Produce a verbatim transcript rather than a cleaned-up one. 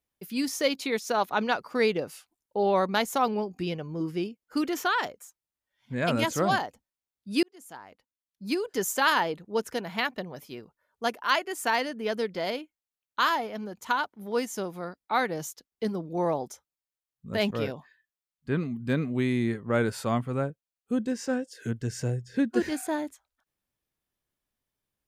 If you say to yourself, I'm not creative, or my song won't be in a movie, who decides? Yeah, and that's guess right. what? You decide. You decide what's going to happen with you. Like I decided the other day, I am the top voiceover artist in the world. That's Thank right. you. Didn't didn't we write a song for that? Who decides? Who decides? Who, de- Who decides?